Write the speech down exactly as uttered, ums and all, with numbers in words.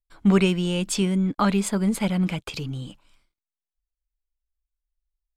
모래 위에 지은 어리석은 사람 같으리니